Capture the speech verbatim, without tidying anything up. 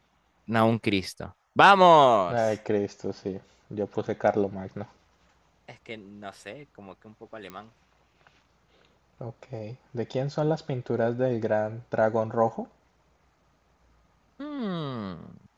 No, un Cristo. Ay, ¡Vamos! Cristo, sí. Yo puse Carlomagno. Es que no sé, como que un poco alemán. Ok. ¿De quién son las pinturas del gran dragón rojo? Hmm.